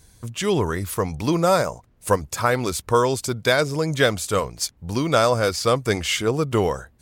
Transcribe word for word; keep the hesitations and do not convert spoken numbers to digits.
of jewelry from Blue Nile. From timeless pearls to dazzling gemstones, Blue Nile has something she'll adore.